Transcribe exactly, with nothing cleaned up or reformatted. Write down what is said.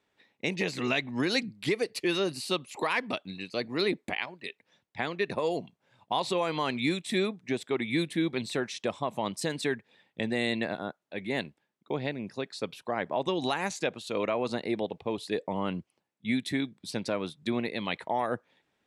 And just like really give it to the subscribe button. Just like really pound it. Pound it home. Also, I'm on YouTube. Just go to YouTube and search DeHuff Uncensored. And then, uh, again, go ahead and click subscribe. Although last episode, I wasn't able to post it on YouTube since I was doing it in my car.